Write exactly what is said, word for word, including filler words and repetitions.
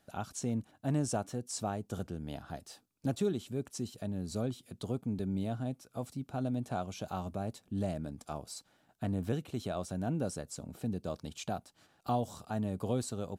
achtzehn eine satte Zweidrittelmehrheit. Natürlich wirkt sich eine solch erdrückende Mehrheit auf die parlamentarische Arbeit lähmend aus. Eine wirkliche Auseinandersetzung findet dort nicht statt. Auch eine größere